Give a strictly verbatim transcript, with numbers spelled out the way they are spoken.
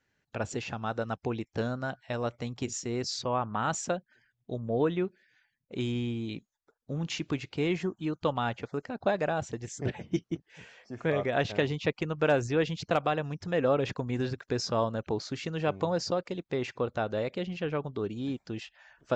para ser chamada napolitana, ela tem que ser só a massa, o molho e um tipo de queijo e o tomate. Eu falei, cara, qual é a graça disso daí? De fato, acho é. que a gente aqui no Brasil, a gente trabalha muito melhor as comidas do que o pessoal, né? Pô, o sushi no Japão Sim. é só aquele peixe cortado. Aí aqui a gente já joga um Doritos,